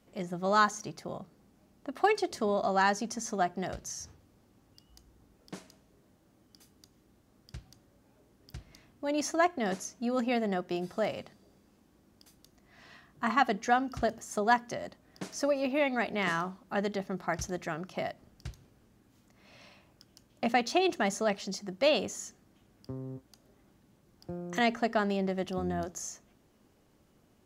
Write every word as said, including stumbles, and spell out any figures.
is the velocity tool. The pointer tool allows you to select notes. When you select notes, you will hear the note being played. I have a drum clip selected, so what you're hearing right now are the different parts of the drum kit. If I change my selection to the bass, and I click on the individual notes,